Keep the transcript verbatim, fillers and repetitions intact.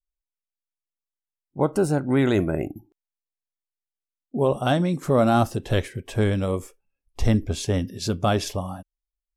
What does that really mean? Well, aiming for an after-tax return of ten percent is a baseline.